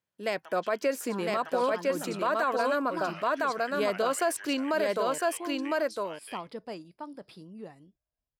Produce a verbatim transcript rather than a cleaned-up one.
लॅपटॉपाचेर cinema पळोवपाचेर अजिबात आवडना म्हाका. अजिबात आवडना. येदोसो स्क्रीन मरे तो. येदोसो स्क्रीन मरे तो.